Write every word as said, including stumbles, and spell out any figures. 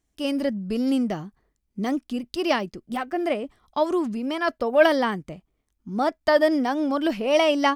ಕೇಂದ್ರದ್ ಬಿಲ್‌ನಿಂದ ನಂಗ್ ಕಿರ್ಕಿರಿ ಆಯ್ತು ಯಾಕಂದ್ರೆ ಅವ್ರು ವಿಮೆನ ತಗೊಳಲ್ಲ ಅಂತೆ ಮತ್ ಅದನ್ ನಂಗ್ ಮೊದ್ಲು ಹೇಳೇ ಇಲ್ಲ.